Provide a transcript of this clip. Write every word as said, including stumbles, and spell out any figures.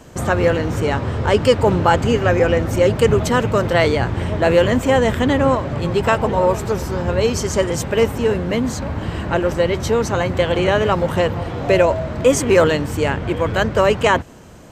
Esta violencia, hay que combatir la violencia, hay que luchar contra ella. La violencia de género indica, como vosotros sabéis, ese desprecio inmenso a los derechos, a la integridad de la mujer, pero es violencia y por tanto hay que